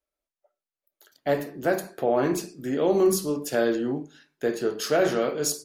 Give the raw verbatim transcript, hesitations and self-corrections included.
At that point the omens will tell you that your treasure is